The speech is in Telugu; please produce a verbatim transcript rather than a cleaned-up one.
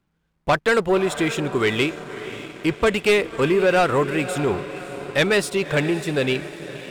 పట్టణ పోలీస్ స్టేషన్కు వెళ్లి ఇప్పటికే ఒలివెరా రోడ్రిగ్స్ను ఎంఎస్టీ ఖండించిందని